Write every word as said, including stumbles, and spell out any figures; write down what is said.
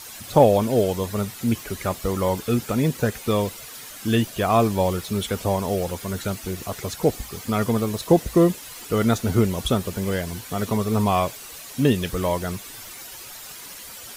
ta en order från ett microcap-bolag utan intäkter lika allvarligt som du ska ta en order från exempelvis Atlas Copco. När det kommer till Atlas Copco, då är det nästan hundra procent att den går igenom. När det kommer till de här minibolagen,